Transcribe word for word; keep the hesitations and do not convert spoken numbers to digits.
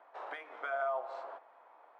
big valves,